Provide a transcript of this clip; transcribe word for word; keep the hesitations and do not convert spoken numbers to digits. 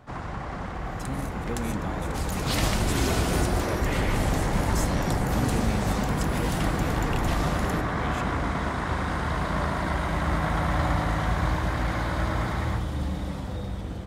ten billion dollars.